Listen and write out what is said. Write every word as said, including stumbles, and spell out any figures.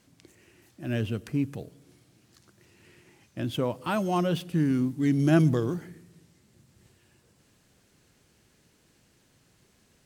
and as a people. And so I want us to remember